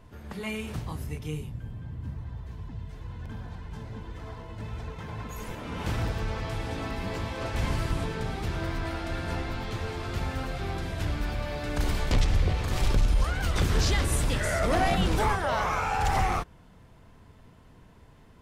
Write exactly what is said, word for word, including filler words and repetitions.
Play of the game. Justice reigns.